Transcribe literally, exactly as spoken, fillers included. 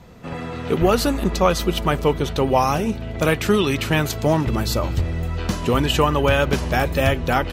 It wasn't until I switched my focus to why that I truly transformed myself. Join the show on the web at that dag dot